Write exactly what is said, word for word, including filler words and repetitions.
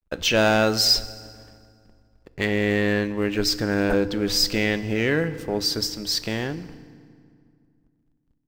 that jazz. And we're just gonna do a scan here, full system scan.